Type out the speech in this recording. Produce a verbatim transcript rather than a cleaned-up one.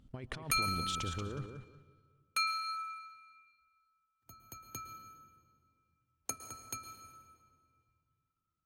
My compliments to her.